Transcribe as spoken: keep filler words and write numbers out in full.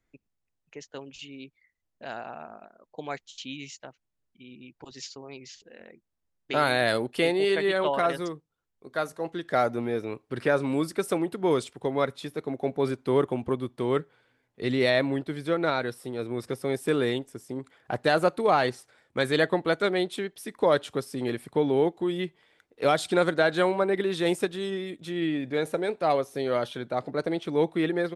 questão de uh, como artista e posições é, bem, Ah, é. O bem Kenny, ele é um contraditórias. caso, um caso complicado mesmo. Porque as músicas são muito boas. Tipo, como artista, como compositor, como produtor, ele é muito visionário, assim. As músicas são excelentes, assim. Até as atuais. Mas ele é completamente psicótico, assim. Ele ficou louco e eu acho que, na verdade, é uma negligência de, de doença mental, assim. Eu acho. Ele tá completamente louco e ele mesmo